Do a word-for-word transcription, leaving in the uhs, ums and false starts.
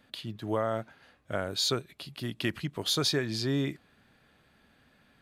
qui doit, euh, so, qui, qui, qui est pris pour socialiser